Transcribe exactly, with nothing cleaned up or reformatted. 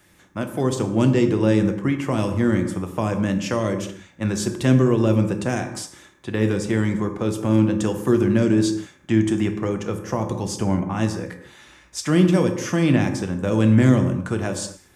That forced a one-day delay in the pre-trial hearings for the five men charged in the September eleventh attacks. Today, those hearings were postponed until further notice due to the approach of Tropical Storm Isaac. Strange how a train accident, though, in Maryland could have